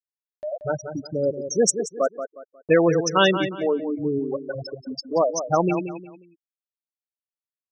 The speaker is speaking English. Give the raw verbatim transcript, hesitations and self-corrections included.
masterpiece exists, but there was a time before you knew what masterpiece was. Tell me